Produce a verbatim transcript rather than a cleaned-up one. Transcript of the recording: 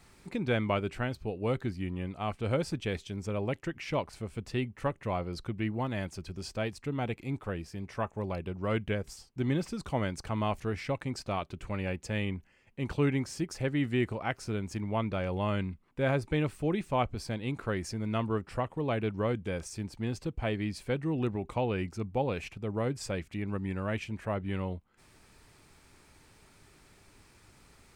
Condemned by the Transport Workers Union after her suggestions that electric shocks for fatigued truck drivers could be one answer to the state's dramatic increase in truck-related road deaths. The minister's comments come after a shocking start to twenty eighteen, including six heavy vehicle accidents in one day alone. There has been a forty-five percent increase in the number of truck-related road deaths since Minister Pavey's federal Liberal colleagues abolished the Road Safety and Remuneration Tribunal.